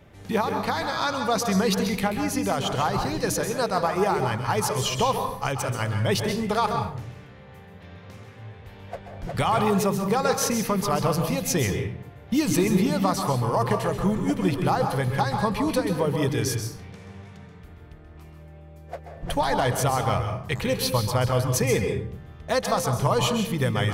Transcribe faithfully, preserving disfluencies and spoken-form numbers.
Wir haben keine Ahnung, was die mächtige Khaleesi da streichelt, es erinnert aber eher an ein Eis aus Stoff als an einen mächtigen Drachen. Guardians of the Galaxy von zweitausendvierzehn. Hier sehen wir, was vom Rocket Raccoon übrig bleibt, wenn kein Computer involviert ist. Twilight Saga, Eclipse von zweitausendzehn. Etwas enttäuschend, wie der